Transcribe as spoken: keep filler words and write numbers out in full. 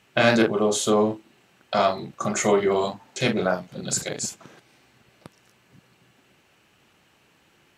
and it would also um, control your table lamp in this case.